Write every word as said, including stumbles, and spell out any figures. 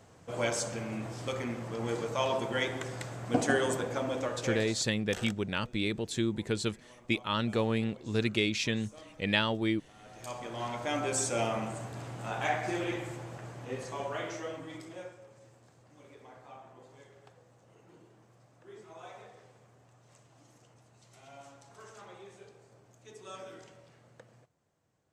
West and looking with, with all of the great materials that come with our yesterday, saying that he would not be able to because of the ongoing litigation, and now we to help you along. I found this um, uh, activity. It's called Right Your Own Greek Myth. I'm going to get my copy real quick. The reason I like it, uh, first time I use it, kids love it.